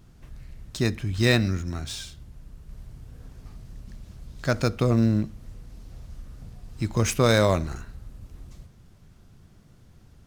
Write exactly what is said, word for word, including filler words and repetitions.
και του γένους μας. Κατά τον εικοστό αιώνα.